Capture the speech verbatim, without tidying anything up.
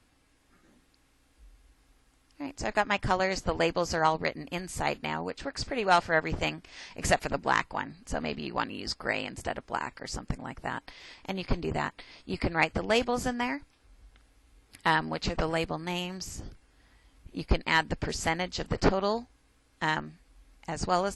All right, so I've got my colors. The labels are all written inside now, which works pretty well for everything except for the black one. So maybe you want to use gray instead of black or something like that. And you can do that. You can write the labels in there, um, which are the label names. You can add the percentage of the total um, as well as